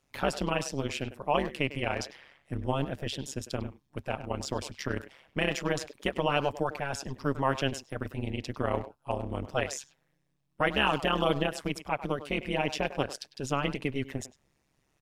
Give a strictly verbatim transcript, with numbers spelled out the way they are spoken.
customized solution for all your K P Is in one efficient system with that one source of truth. Manage risk, get reliable forecasts, improve margins, everything you need to grow all in one place. Right now, download NetSuite's popular K P I checklist, designed to give you cons-